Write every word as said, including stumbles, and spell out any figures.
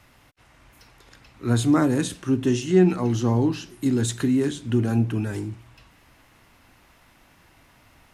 Les mares protegien els ous i les cries durant un any.